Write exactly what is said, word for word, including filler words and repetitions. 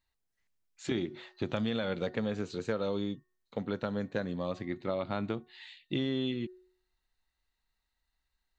Sí, yo también la verdad que me desestresé, ahora voy completamente animado a seguir trabajando y